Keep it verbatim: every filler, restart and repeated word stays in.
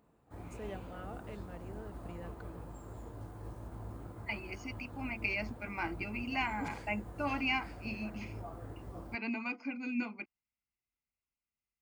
Se llamaba el marido de Frida Kahlo. Ay, ese tipo me caía súper mal. Yo vi la, la historia y... pero no me acuerdo el nombre.